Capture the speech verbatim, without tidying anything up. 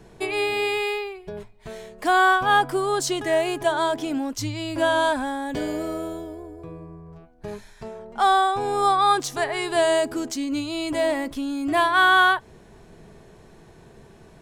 隠していた気持ちがある。 Oh, won't you baby 口にできない